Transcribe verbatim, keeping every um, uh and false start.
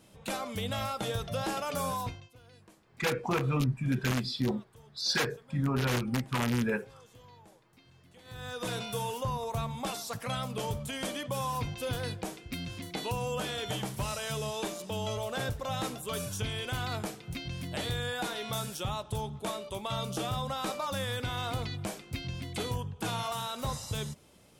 Qu'appréhendes-tu de ta mission? Sept kilogrammes micromillimètres. Chiedendo l'ora, massacrandoti di botte. Volevi fare lo sborone pranzo e cena e hai mangiato quanto mangia una balena. Tutta la notte